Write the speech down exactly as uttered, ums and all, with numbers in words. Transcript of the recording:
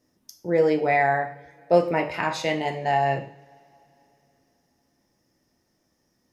really where both my passion and the